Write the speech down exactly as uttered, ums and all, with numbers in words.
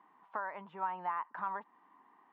for enjoying that conversation.